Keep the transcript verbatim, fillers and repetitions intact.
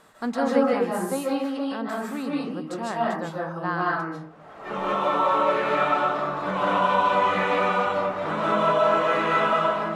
until they can safely and freely return to their homeland.